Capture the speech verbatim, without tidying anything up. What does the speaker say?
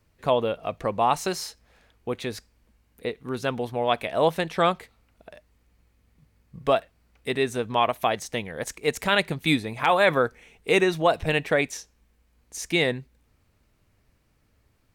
called a, a proboscis, which is, it resembles more like an elephant trunk, but it is a modified stinger. It's it's kind of confusing. However, it is what penetrates skin